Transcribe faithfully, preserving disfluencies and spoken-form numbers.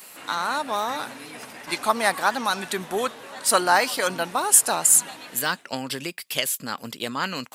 Aber die kommen ja gerade mal mit dem Boot zur Leiche und dann war's das. Sagt Angelique Kästner und ihr Mann und